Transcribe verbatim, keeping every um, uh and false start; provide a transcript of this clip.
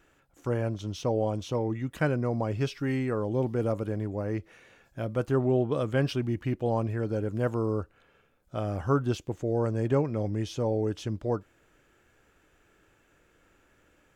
friends and so on. So you kind of know my history, or a little bit of it anyway. Uh, but there will eventually be people on here that have never uh, heard this before and they don't know me, so it's important.